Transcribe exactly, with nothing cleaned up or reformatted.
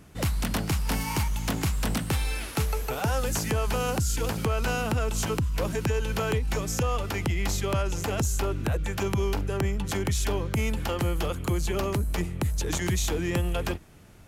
همه سیاوش شد بلد شد راه دلبری یا سادگیشو از دست داد. ندیده بودم اینجوری شو این همه وقت کجا بودی چجوری شدی انقدر